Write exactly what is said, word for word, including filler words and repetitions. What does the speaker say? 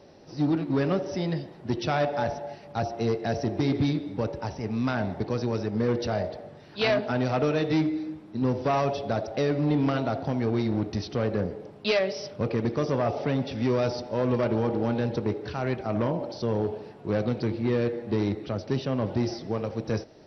We're not seeing the child as as a as a baby, but as a man, because he was a male child. Yeah. And, and you had already, you know, vowed that any man that come your way, you would destroy them. Yes. Okay, because of our French viewers all over the world, we want them to be carried along. So we are going to hear the translation of this wonderful text.